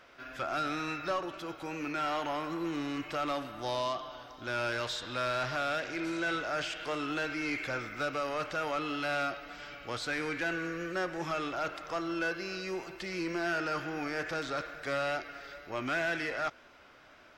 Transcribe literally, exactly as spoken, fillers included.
فأنذرتكم نارا تلظى لا يصلاها إلا الأشقى الذي كذب وتولى وسيجنبها الأتقى الذي يؤتي ماله يتزكى وما لأحد